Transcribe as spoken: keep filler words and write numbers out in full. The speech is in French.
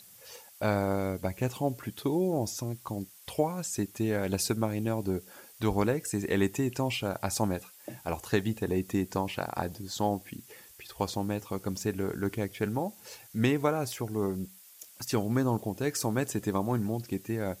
Heu, bah, quatre ans plus tôt, en cinquante-trois, c'était, heu, la Submariner de de Rolex et elle était étanche à à cent mètres. Alors très vite, elle a été étanche à à deux cents puis puis trois cents mètres comme c'est le le cas actuellement. Mais voilà, sur le si on remet dans le contexte, cent mètres, c'était vraiment une montre qui était, heu